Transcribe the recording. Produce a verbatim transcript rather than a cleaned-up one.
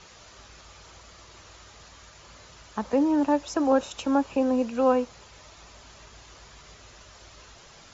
А ты мне нравишься больше, чем афина и джой.